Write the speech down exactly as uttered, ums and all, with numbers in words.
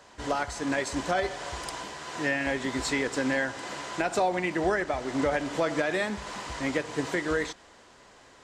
Locks it nice and tight, and as you can see, it's in there. And that's all we need to worry about. We can go ahead and plug that in and get the configuration.